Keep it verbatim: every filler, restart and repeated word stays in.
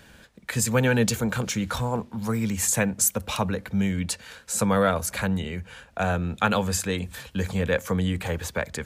Because when you're in a different country, you can't really sense the public mood somewhere else, can you? Um, and obviously, looking at it from a U K perspective,